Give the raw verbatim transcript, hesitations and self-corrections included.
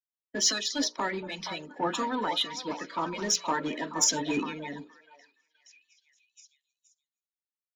The Socialist Party maintained cordial relations with the Communist Party of the Soviet Union.